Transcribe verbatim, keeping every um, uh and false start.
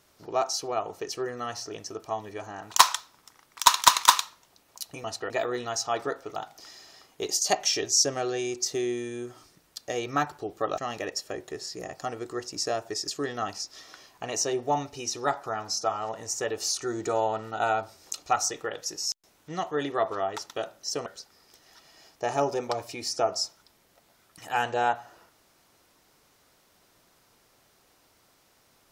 Well, that swell fits really nicely into the palm of your hand. Nice grip. Get a really nice high grip with that. It's textured similarly to a Magpul product. Try and get it to focus. Yeah, kind of a gritty surface. It's really nice. And it's a one-piece wraparound style instead of screwed-on uh, plastic grips. It's not really rubberized, but still grips. They're held in by a few studs. And uh,